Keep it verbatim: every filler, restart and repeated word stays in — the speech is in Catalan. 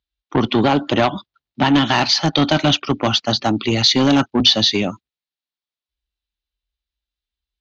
Portugal, però, va negar-se a totes les propostes d'ampliació de la concessió.